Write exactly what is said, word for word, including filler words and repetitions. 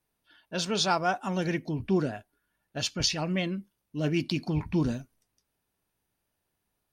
Es basava en l'agricultura, especialment la viticultura.